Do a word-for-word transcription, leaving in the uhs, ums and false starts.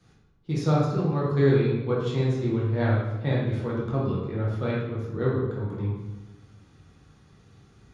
He saw still more clearly what chance he would have had before the public in a fight with the railroad company.